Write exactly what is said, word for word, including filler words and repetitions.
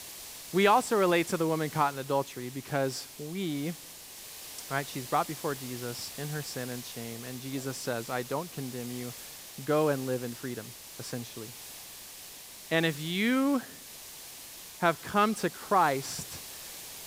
We also relate to the woman caught in adultery because we, right, she's brought before Jesus in her sin and shame, and Jesus says, I don't condemn you. Go and live in freedom, essentially. And if you have come to Christ